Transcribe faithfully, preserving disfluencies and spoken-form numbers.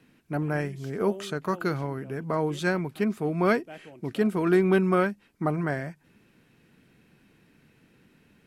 Năm nay, người Úc sẽ có cơ hội để bầu ra một chính phủ mới, một chính phủ liên minh mới, mạnh mẽ.